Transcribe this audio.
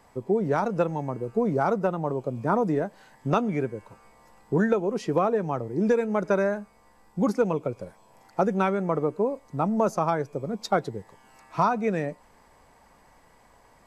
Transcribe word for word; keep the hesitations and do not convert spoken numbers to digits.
ಬೇಕು, ಯಾರು ಧರ್ಮ ಮಾಡಬೇಕು, ಯಾರು ದಾನ ಮಾಡಬೇಕು ಅಂತ ಜ್ಞಾನೋದಯ ನಮಗಿರಬೇಕು. ಉಳ್ಳವರು ಶಿವಾಲಯ ಮಾಡೋರು, ಇಲ್ದೇರು ಏನು ಮಾಡ್ತಾರೆ, ಗುಡಿಸ್ಲೆ ಮಲ್ಕೊಳ್ತಾರೆ. ಅದಕ್ಕೆ ನಾವೇನು ಮಾಡಬೇಕು, ನಮ್ಮ ಸಹಾಯಸ್ತವನ್ನು ಚಾಚಬೇಕು. ಹಾಗೆಯೇ